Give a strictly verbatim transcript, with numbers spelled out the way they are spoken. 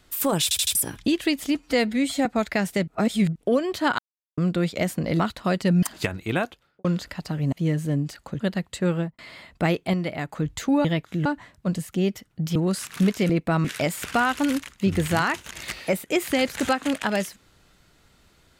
Vorspeise. Eat Reads liebt der Bücherpodcast, der euch unter anderem durch Essen macht. Heute Jan Ehlert und Katharina. Wir sind Kulturredakteure bei N D R Kultur direkt und es geht los mit dem lebaren Essbaren. Wie gesagt, es ist selbstgebacken, aber es